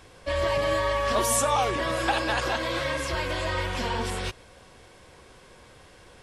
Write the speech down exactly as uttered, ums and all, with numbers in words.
I'm sorry.